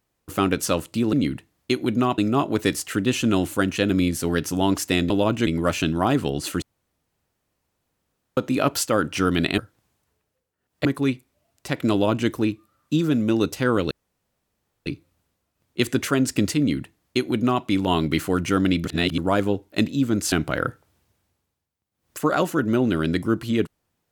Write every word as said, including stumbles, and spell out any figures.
found itself delinqued, it would not be not with its traditional French enemies or its long-standing lodging Russian rivals for but the upstart German Empire. Economically, technologically, even militarily. If the trends continued, it would not be long before Germany became a rival and even empire. For Alfred Milner and the group he had